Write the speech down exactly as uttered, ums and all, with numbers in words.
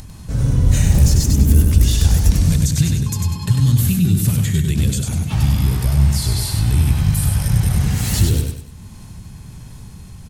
Es ist die Wirklichkeit. Wenn es klingt, kann man viele falsche Dinge sagen, die ihr ganzes Leben verändern. Tja.